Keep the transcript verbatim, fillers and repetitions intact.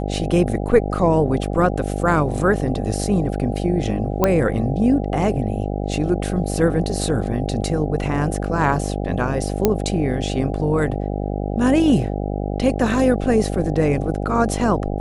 She gave the quick call which brought the Frau Wirthin to the scene of confusion, where, in mute agony, she looked from servant to servant until, with hands clasped and eyes full of tears, she implored, "Marie, take the higher place for the day, and with God's help,